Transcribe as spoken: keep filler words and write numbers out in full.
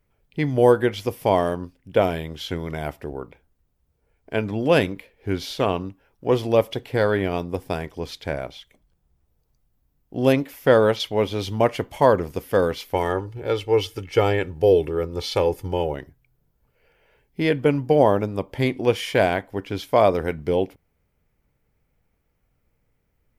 He mortgaged the farm, dying soon afterward. And Link, his son, was left to carry on the thankless task. Link Ferris was as much a part of the Ferris farm as was the giant boulder in the south mowing. He had been born in the paintless shack which his father had built